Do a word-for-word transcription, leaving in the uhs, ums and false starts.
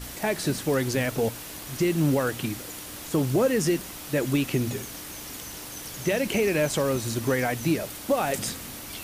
Texas, for example, didn't work either. So what is it that we can do? Dedicated S R Os is a great idea, but